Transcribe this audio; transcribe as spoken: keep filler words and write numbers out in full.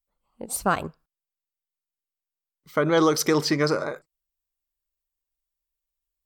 It's fine. Fenrir looks guilty and goes,